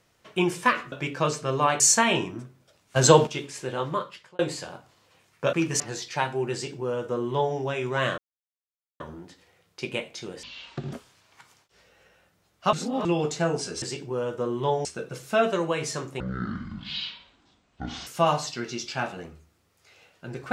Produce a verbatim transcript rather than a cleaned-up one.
In fact, because the light is the same as objects that are much closer, but this has travelled, as it were, the long way round to get to us. Hubble's law tells us, as it were, the long that the further away something is, the faster it is travelling. And the